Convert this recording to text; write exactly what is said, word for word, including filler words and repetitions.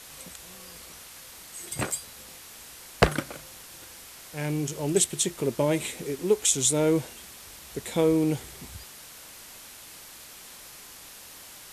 And on this particular bike it looks as though the cone